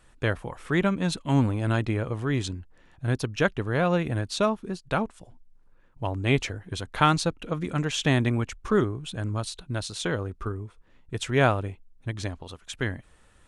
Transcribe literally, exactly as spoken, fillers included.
Therefore, freedom is only an idea of reason, and its objective reality in itself is doubtful, while nature is a concept of the understanding which proves, and must necessarily prove, its reality in examples of experience.